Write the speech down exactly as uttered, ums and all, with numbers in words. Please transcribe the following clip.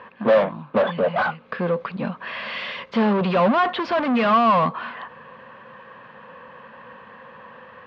네, 어, 맞습니다. 네, 그렇군요. 자, 우리 영화 초서는요.